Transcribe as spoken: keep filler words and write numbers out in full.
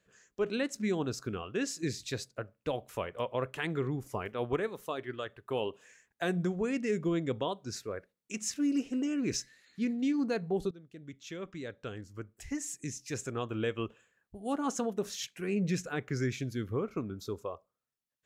But let's be honest, Kunal, this is just a dog fight or, or a kangaroo fight or whatever fight you like to call. And the way they're going about this fight, it's really hilarious. You knew that both of them can be chirpy at times, but this is just another level. What are some of the strangest accusations you've heard from them so far?